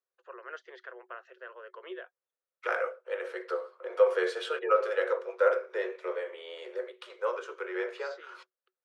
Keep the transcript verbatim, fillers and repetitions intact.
por lo menos tienes carbón para hacerte algo de comida. Claro, en efecto. Entonces eso yo lo tendría que apuntar dentro de mi, de mi kit, ¿no? De supervivencia. Sí.